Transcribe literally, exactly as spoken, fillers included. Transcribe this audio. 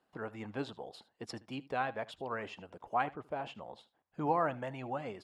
They're of the Invisibles. It's a deep dive exploration of the quiet professionals who are in many ways